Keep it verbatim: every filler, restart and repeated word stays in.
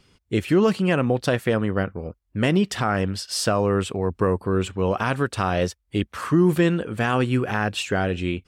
If you're looking at a multifamily rental, many times sellers or brokers will advertise a proven value add strategy